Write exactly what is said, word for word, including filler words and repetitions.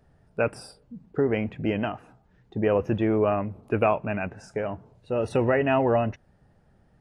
that's proving to be enough to be able to do um, development at this scale. So, so right now we're on